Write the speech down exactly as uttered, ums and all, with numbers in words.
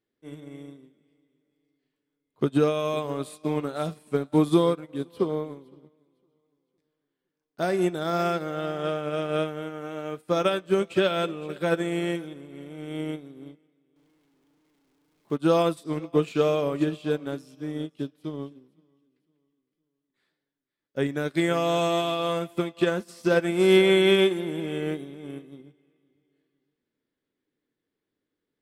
کجاست اون عفو بزرگ تو؟ این فرجک القریب، کجاست اون گشایش نزدیک تو؟ این غیاثک السریع،